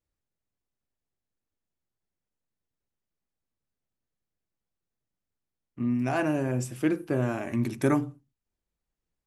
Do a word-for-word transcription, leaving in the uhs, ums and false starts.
مم، لا انا سافرت آه، انجلترا.